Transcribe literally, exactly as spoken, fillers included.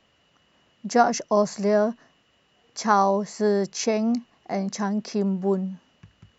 George Oehlers Chao Tzee Cheng and Chan Kim Boon